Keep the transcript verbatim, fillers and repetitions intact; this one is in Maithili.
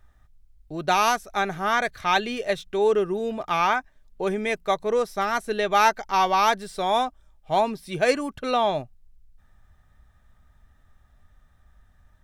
उदास अन्हार खाली स्टोर रूम आ ओहिमे ककरो साँस लेबाक आवाजसँ हम सिहरि उठलहुँ।